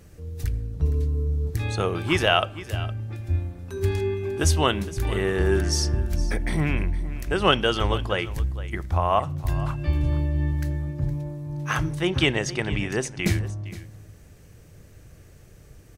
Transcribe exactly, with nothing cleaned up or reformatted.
So he's out. He's out. This one, this one is. This one doesn't look like your paw. I'm thinking it's gonna be this dude.